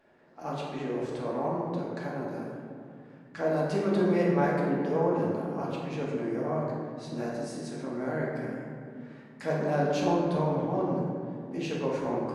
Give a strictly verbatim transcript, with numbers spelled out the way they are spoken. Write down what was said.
Archbishop of Toronto, Canada. Kardinal Timothy Michael Dolan, Archbishop of New York, United States of America. Cardinal John Tong Hon, Bishop of Hong Kong.